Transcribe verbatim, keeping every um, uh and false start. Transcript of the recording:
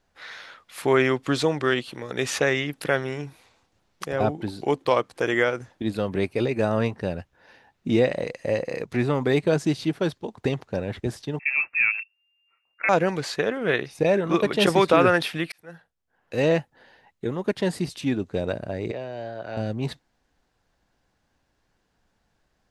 Foi o Prison Break, mano. Esse aí, pra mim, é Ah, o, Pris- o top, tá ligado? Prison Break é legal, hein, cara? E é, é- é- Prison Break eu assisti faz pouco tempo, cara. Acho que assisti no... Caramba, sério, velho? Sério, eu nunca tinha Tinha voltado assistido. à Netflix, né? É, eu nunca tinha assistido, cara. Aí a, a minha